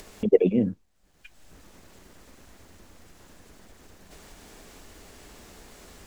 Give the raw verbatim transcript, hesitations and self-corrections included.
पड़ेगी।